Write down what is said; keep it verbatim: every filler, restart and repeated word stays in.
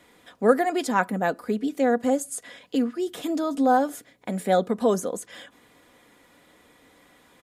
We're going to be talking about creepy therapists, a rekindled love, and failed proposals.